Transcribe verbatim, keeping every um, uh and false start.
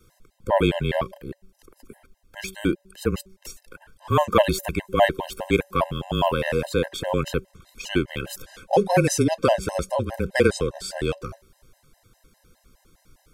paljon ja pystyy semmoista hankalistakin paikoista virkkaamaan maaleja ja se, se on se syy mielestä. Onko hänessä jotain sellaista, onko hänen persoonassa jotain?